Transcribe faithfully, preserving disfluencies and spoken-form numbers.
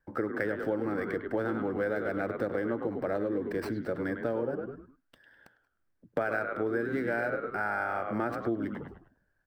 No creo que haya forma de que puedan volver a ganar terreno comparado a lo que es Internet ahora, para poder llegar a más público.